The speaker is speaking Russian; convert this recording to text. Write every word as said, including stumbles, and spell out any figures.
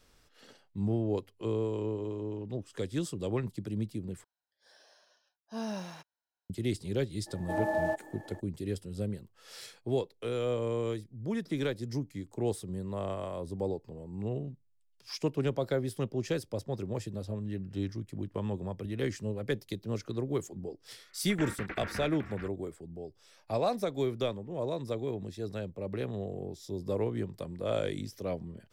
Вот. Ну, скатился в довольно-таки примитивный формат. Интереснее играть, если там найдет там, какую-то такую интересную замену. Вот. Будет ли играть Иджуки кроссами на Заболотного? Ну, что-то у него пока весной получается. Посмотрим. Осень, на самом деле, для Иджуки будет во многом определяющий. Но, опять-таки, это немножко другой футбол. Сигурдссон абсолютно другой футбол. Алан Загоев, да. Ну, ну Алан Загоева, мы все знаем проблему со здоровьем там, да, и с травмами.